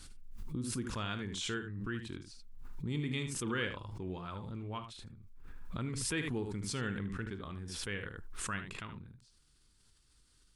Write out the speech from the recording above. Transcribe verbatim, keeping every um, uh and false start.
loosely clad in shirt and breeches, leaned against the rail the while and watched him, unmistakable concern imprinted on his fair, frank countenance.